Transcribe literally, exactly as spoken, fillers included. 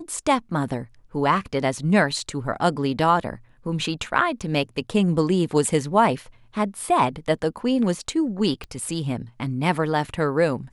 stepmother who acted as nurse to her ugly daughter, whom she tried to make the king believe was his wife, had said that the queen was too weak to see him and never left her room.